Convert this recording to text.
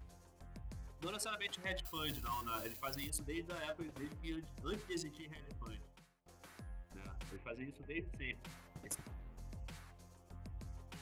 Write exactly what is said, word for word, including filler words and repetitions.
Não necessariamente hedge fund, não, né? Eles fazem isso desde a época, desde antes de existir hedge fund. Né? Eles fazem isso desde sempre.